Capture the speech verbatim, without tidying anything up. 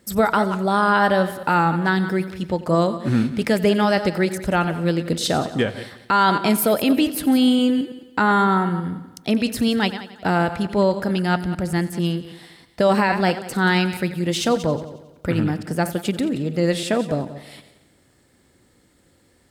where a lot of um, non-Greek people go mm-hmm. because they know that the Greeks put on a really good show. Yeah. Um, and so in between, um, in between like uh, people coming up and presenting, they'll have like time for you to showboat pretty mm-hmm. much because that's what you do. You did a showboat.